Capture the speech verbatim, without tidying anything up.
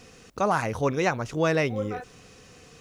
ก็หลายคนก็อยากมาช่วยอะไรอย่างงี้